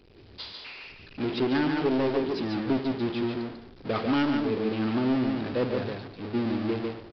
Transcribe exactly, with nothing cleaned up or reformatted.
Lucilam ki lobo ceng abic ducu dok man obedo nino maleng adada i dini yegi.